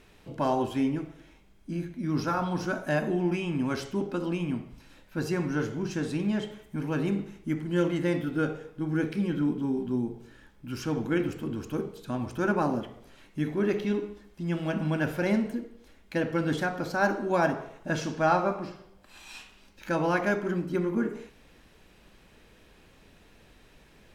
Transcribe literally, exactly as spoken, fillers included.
o pauzinho e, e usámos a, o linho, a estopa de linho. Fazíamos as buchazinhas, enroladinho e punha ali dentro de, do buraquinho do, do, do, do sabogueiro, dos do, do, chamamos toura-balas. E depois aquilo tinha uma, uma na frente, que era para deixar passar o ar. Assoprávamos, ficava lá, depois metíamos a coisa.